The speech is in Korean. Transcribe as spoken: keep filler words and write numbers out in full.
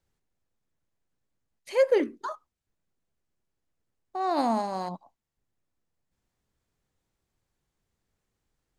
세 글자? 어,